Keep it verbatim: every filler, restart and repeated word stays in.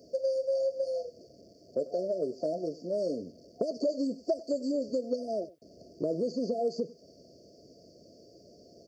What the hell? He found his name. How can you fucking use the wrong? Now this is our...